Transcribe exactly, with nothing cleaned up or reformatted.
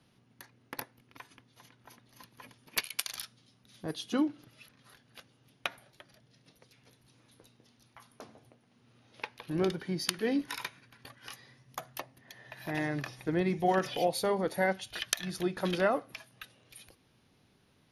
That's two. Remove the P C B. And the mini board also attached easily comes out.